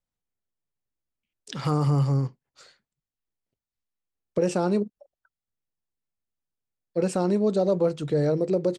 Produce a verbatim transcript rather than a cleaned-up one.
हाँ हाँ हाँ। परेशानी परेशानी बहुत ज्यादा बढ़ चुकी है यार, मतलब